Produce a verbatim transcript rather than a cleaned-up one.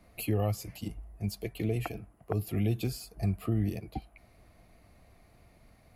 curiosity and speculation, both religious and prurient.